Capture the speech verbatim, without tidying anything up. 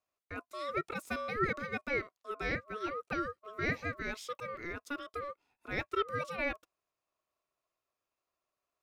अतीव प्रसन्नो अभवताम् यदा वयं तौ विवाहवार्षिकम् आचरितुं रात्रिभोजनात्